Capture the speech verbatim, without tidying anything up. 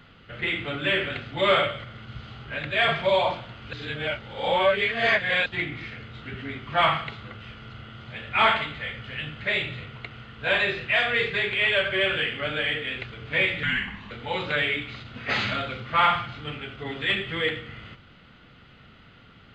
People live and work, and therefore there are ordinary distinctions between craftsmanship and architecture and painting. That is, everything in a building, whether it is the painting, the mosaics, uh, the craftsman that goes into it,